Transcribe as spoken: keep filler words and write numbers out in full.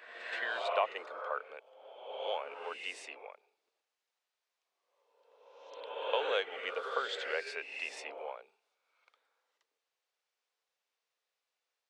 Piers docking compartment one or D C one. Oleg will be the first to exit D C one.